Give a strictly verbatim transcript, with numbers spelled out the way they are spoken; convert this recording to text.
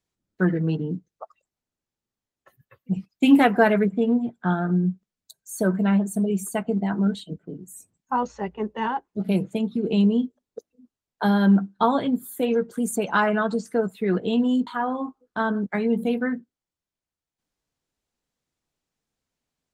further meeting. I think I've got everything. Um, so can I have somebody second that motion, please? I'll second that. Okay, thank you, Amy. Um, all in favor, please say aye, and I'll just go through. Amy Powell, um, are you in favor?